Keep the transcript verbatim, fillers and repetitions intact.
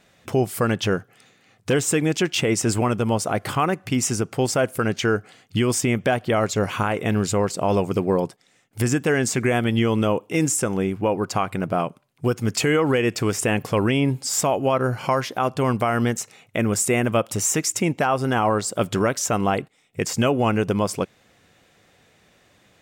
Pool Furniture. Their signature chase is one of the most iconic pieces of poolside furniture you'll see in backyards or high-end resorts all over the world. Visit their Instagram and you'll know instantly what we're talking about. With material rated to withstand chlorine, saltwater, harsh outdoor environments, and withstand of up to sixteen thousand hours of direct sunlight, it's no wonder the most...